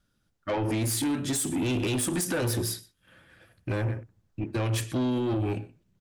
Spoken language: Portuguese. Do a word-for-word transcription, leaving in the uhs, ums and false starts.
ao vício de, sub- em, em substâncias, né? Então, tipo,